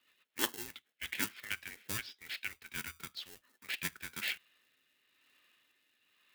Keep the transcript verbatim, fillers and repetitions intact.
Nur gut, wir kämpfen mit den Fäusten, stimmte der Ritter zu und steckte das Schwert